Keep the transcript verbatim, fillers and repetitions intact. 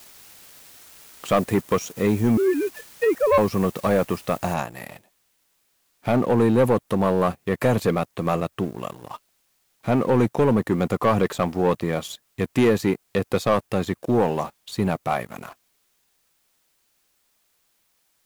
Xanthippos ei hymyillyt eikä lausunut ajatusta ääneen. Hän oli levottomalla ja kärsimättömällä tuulella. Hän oli kolmekymmentäkahdeksanvuotias ja tiesi, että saattaisi kuolla sinä päivänä.